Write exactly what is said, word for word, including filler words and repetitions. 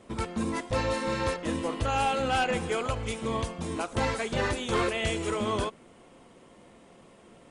El portal arqueológico, la Zanja y el Río Negro.